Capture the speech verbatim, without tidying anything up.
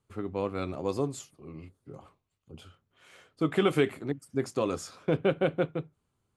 für gebaut werden. Aber sonst, äh, ja, und so Killefick, nix, nix Dolles.